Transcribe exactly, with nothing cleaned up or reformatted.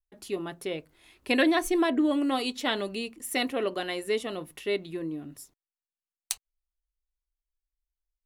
tiyo matek, kendo nyasi maduong'no ichano gi Central Organization of Trade Unions.